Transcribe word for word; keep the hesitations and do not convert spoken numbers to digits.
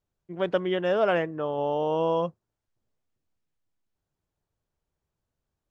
cincuenta millones de dólares, no.